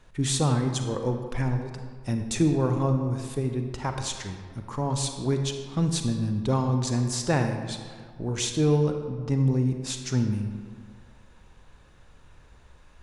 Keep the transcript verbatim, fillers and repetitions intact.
Two sides were oak-paneled, and two were hung with faded tapestry, across which huntsmen and dogs and stags were still dimly streaming.